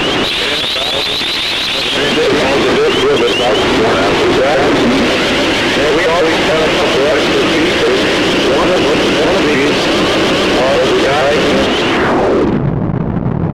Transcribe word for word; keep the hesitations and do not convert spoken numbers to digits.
One of these are the guys.